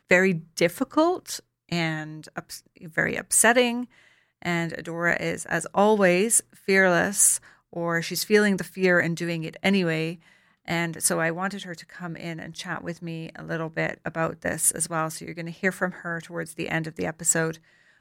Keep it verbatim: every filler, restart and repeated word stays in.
very difficult and ups- very upsetting. And Adora is, as always, fearless, or she's feeling the fear and doing it anyway. And so I wanted her to come in and chat with me a little bit about this as well. So you're going to hear from her towards the end of the episode.